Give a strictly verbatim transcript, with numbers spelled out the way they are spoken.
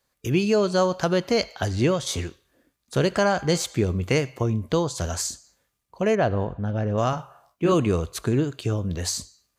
エビ餃子を食べて味を知る。それからレシピを見てポイントを探す。これらの流れは料理を作る基本です。